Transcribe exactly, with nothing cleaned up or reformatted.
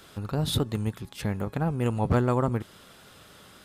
ఉంది కదా, సో దీన్ని క్లిక్ చేయండి. ఓకేనా, మీరు మొబైల్లో కూడా మీరు